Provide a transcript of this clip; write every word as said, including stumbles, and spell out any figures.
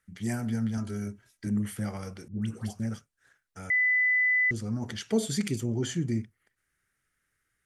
bien, bien, bien de, de nous le faire, euh, de, de nous transmettre. Euh, Vraiment, que je pense aussi qu'ils ont reçu des,